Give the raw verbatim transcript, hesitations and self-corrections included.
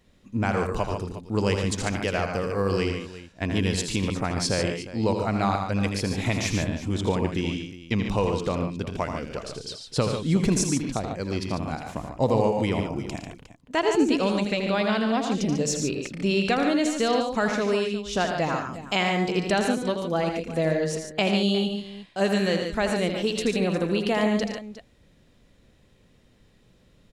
matter of public relations, trying to get out there early, and he and his team are trying to say, look, I'm not a Nixon henchman who's going to be imposed on the Department of Justice. So you can sleep tight, at least on that front, although we all know we can't. That isn't the only thing going on in Washington this week. The government is still partially shut down, and it doesn't look like there's any, other than the president hate tweeting over the weekend,